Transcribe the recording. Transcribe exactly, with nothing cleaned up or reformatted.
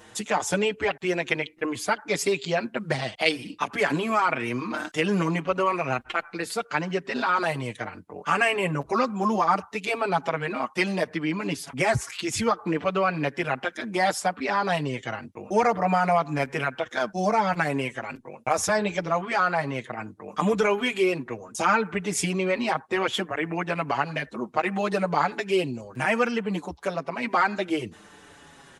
ටික අසනීපයක් තියෙන කෙනෙක්ට මිසක් එසේ කියන්න බෑ. ඇයි? අපි අනිවාර්යයෙන්ම තෙල් නොනිපදවන රටක් ලෙස khනිජ තෙල් ආනයනය කරන්න ඕන. ආනයනය නොකළොත් මුළු ආර්ථිකයම නතර වෙනවා තෙල් නැතිවීම නිසා. ගෑස් කිසිවක් නිපදවන්නේ නැති රටක ගෑස් අපි ආනයනය කරන්න ඕන. පෝර ප්‍රමාණවත් නැති රටක පෝර ආනයනය කරන්න ඕන. රසායනික ද්‍රව්‍ය ආනයනය කරන්න ඕන. අමුද්‍රව්‍ය ගේන්න ඕන. සාල් පිටි සීනි වැනි අත්‍යවශ්‍ය පරිභෝජන භාණ්ඩ ඇතුළු පරිභෝජන භාණ්ඩ ගේන්න ඕන. නයිවර් ලිපි නිකුත් කළා තමයි භාණ්ඩ ගේන්නේ.